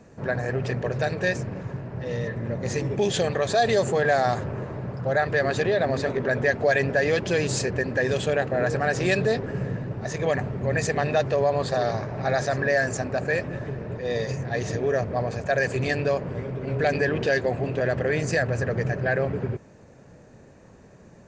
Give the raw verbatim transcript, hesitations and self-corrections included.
planes de lucha importantes. Eh, lo que se impuso en Rosario fue la, por amplia mayoría, la moción que plantea cuarenta y ocho y setenta y dos horas para la semana siguiente. Así que bueno, con ese mandato vamos a, a la asamblea en Santa Fe. Eh, ahí seguro vamos a estar definiendo un plan de lucha del conjunto de la provincia. Me parece lo que está claro